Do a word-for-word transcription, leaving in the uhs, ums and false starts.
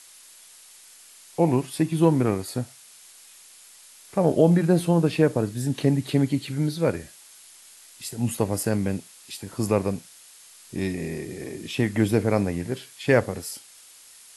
Olur. sekiz on bir arası. Tamam, on birden sonra da şey yaparız. Bizim kendi kemik ekibimiz var ya. İşte Mustafa, sen, ben, işte kızlardan eee, şey Gözde falan da gelir. Şey yaparız.